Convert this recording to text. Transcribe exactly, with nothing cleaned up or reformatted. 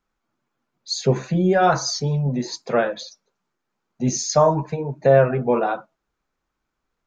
Sophia seemed distressed. Did something terrible happen?